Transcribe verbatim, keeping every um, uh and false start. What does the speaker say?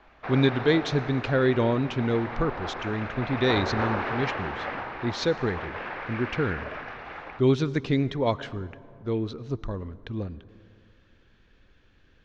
When the debates had been carried on to no purpose during twenty days among the commissioners, they separated and returned, those of the King to Oxford, those of the Parliament to London.